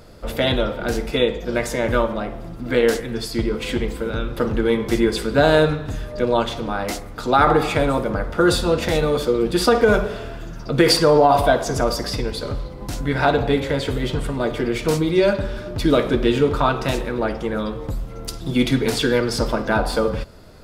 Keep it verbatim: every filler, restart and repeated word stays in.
a fan of as a kid. The next thing I know, I'm like there in the studio shooting for them. From doing videos for them, then launching my collaborative channel, then my personal channel. So just like a, a big snowball effect since I was sixteen or so. We've had a big transformation from like traditional media to like the digital content and like, you know, YouTube, Instagram and stuff like that. So